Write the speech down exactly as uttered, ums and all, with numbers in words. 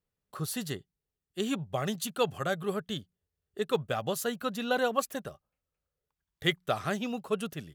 ଖୁସି ଯେ ଏହି ବାଣିଜ୍ୟିକ ଭଡ଼ାଗୃହଟି ଏକ ବ୍ୟାବସାୟିକ ଜିଲ୍ଲାରେ ଅବସ୍ଥିତ। ଠିକ୍ ତାହା ହିଁ ମୁଁ ଖୋଜୁଥିଲି।